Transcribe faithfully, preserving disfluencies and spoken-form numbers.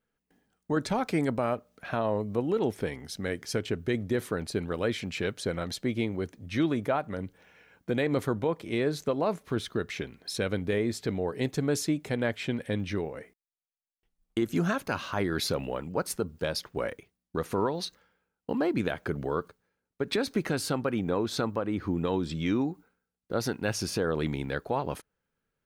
We're talking about how the little things make such a big difference in relationships, and I'm speaking with Julie Gottman. The name of her book is The Love Prescription, Seven Days to More Intimacy, Connection, and Joy. If you have to hire someone, what's the best way? Referrals? Well, maybe that could work. But just because somebody knows somebody who knows you doesn't necessarily mean they're qualified.